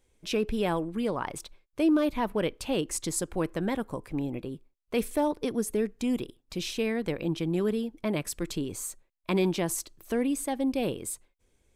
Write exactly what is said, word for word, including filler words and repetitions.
J P L realized they might have what it takes to support the medical community. They felt it was their duty to share their ingenuity and expertise. And in just thirty-seven days,